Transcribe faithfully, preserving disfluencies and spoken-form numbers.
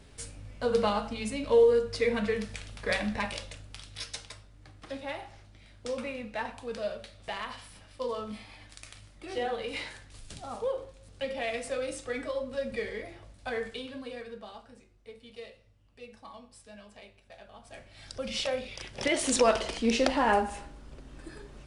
of the bath using all the two hundred gram packet. Okay, we'll be back with a bath full of goo. Jelly. Oh. Okay, so we sprinkled the goo over, evenly over the bath, because if you get big clumps then it'll take forever. So we'll just show you. This is what you should have.